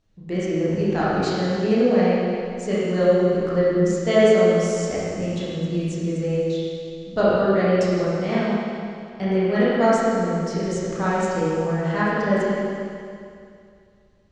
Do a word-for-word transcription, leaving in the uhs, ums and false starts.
Busy that we thought we shouldn't be in the way, said Will with a glibness that is almost second nature with youths of his age. But we're ready to work now. And they went across the room to the surprise table where a half a dozen